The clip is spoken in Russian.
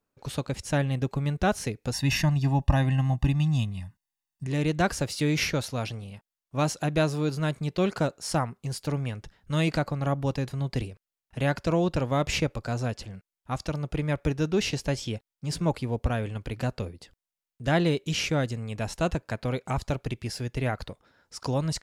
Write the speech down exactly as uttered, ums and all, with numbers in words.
Кусок официальной документации посвящен его правильному применению. Для редакса все еще сложнее. Вас обязывают знать не только сам инструмент, но и как он работает внутри. React Router вообще показателен. Автор, например, предыдущей статьи не смог его правильно приготовить. Далее еще один недостаток, который автор приписывает React – склонность